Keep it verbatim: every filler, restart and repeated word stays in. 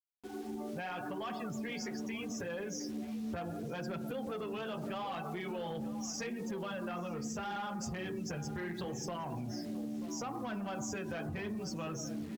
Now, Colossians three sixteen says that as we're filled with the Word of God, we will sing to one another with psalms, hymns, and spiritual songs. Someone once said that hymns was